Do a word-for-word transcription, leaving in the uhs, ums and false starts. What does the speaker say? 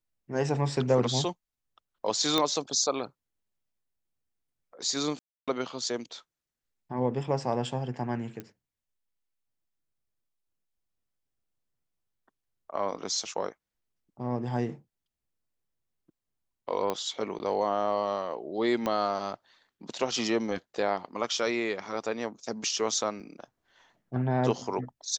ليس في نفس في الدوري فاهم. نصه. هو السيزون اصلا في السله، السيزون في السله بيخلص امتى؟ هو بيخلص على شهر تمانية كده. اه لسه شويه. اه دي حقيقة. خلاص حلو ده. و... وما بتروحش جيم بتاع، مالكش اي حاجه تانية؟ ما بتحبش مثلا انا تخرج